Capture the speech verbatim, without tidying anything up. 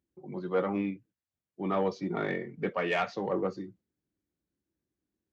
como si fuera un, una bocina de, de payaso o algo así.